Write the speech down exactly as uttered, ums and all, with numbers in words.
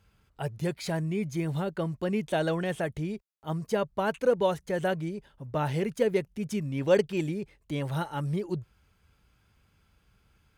अध्यक्षांनी जेव्हा कंपनी चालवण्यासाठी आमच्या पात्र बॉसच्या जागी बाहेरच्या व्यक्तीची निवड केली तेव्हा आम्ही उद्